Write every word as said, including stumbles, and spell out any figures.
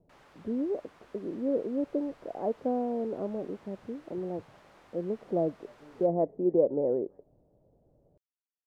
Do you you you think Aika and Ahmad is happy? I mean, like, it looks like they're happy they're married.